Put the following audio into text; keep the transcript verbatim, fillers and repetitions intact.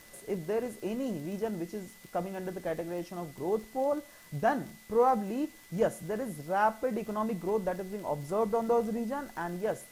If there is any region which is coming under the categorization of growth pole, then probably yes, there is rapid economic growth that is being observed on those region, and yes,